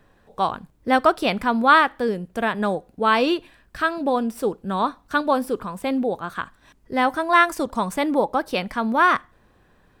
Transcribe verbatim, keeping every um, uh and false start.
ก่อนแล้วก็เขียนคำว่าตื่นตระหนกไว้ข้างบนสุดเนาะข้างบนสุดของเส้นบวกอะค่ะแล้วข้างล่างสุดของเส้นบวกก็เขียนคำว่า